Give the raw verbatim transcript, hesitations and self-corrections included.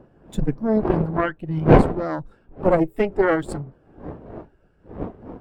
to the group and the marketing as well. But I think there are some